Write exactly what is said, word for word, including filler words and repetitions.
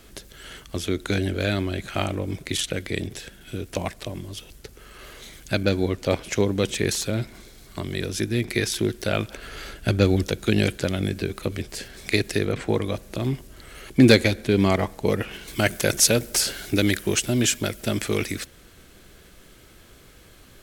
az ő könyve, amelyik három kisregényt tartalmazott. Ebbe volt a Csorba csésze, ami az idén készült el, ebbe volt a Könyörtelen idők, amit két éve forgattam. Mind a kettő már akkor megtetszett, de Miklós nem ismertem, fölhívtam.